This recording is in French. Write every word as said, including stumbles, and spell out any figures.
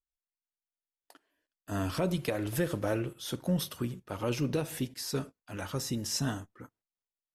Un radical verbal se construit par ajout d'affixes à la racine simple.